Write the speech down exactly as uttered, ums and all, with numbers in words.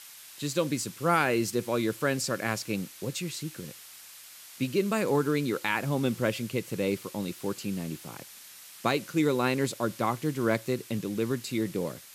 Just don't be surprised if all your friends start asking, what's your secret? Begin by ordering your at-home impression kit today for only fourteen ninety-five dollars. Bite Clear aligners are doctor-directed and delivered to your door.